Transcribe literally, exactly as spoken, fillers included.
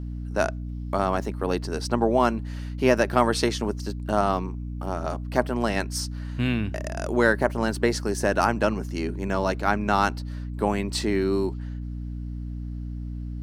that um, I think relate to this. Number one, he had that conversation with um, uh, Captain Lance, hmm. uh, where Captain Lance basically said, "I'm done with you. You know, like I'm not going to."